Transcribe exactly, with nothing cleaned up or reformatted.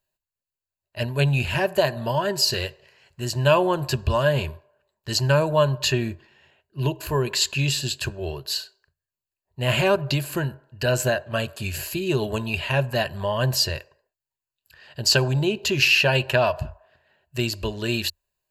And when you have that mindset, there's no one to blame. There's no one to look for excuses towards. Now, how different does that make you feel when you have that mindset? And so we need to shake up these beliefs